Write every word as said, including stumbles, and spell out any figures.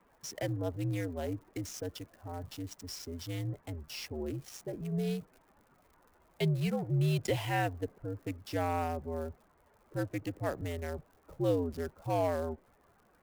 and loving your life is such a conscious decision and choice that you make. And you don't need to have the perfect job or perfect apartment or clothes or car or